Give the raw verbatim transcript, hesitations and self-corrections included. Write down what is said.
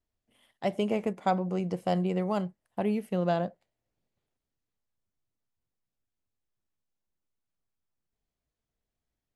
I think I could probably defend either one. How do you feel about it?